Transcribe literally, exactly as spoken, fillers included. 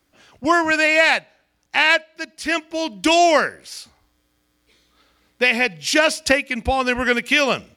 Where were they at? At the temple doors. They had just taken Paul and they were going to kill him.